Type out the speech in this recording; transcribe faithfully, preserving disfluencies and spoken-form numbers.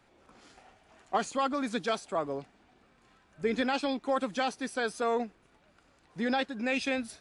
Our struggle is a just struggle. The International Court of Justice says so. The United Nations